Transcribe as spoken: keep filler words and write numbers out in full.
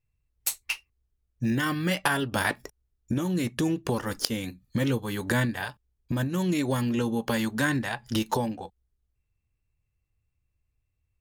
Nam me Albert nongo i tung poto ceng me lobo Uganda ma nongo i wang lobo pa Uganda gi Congo.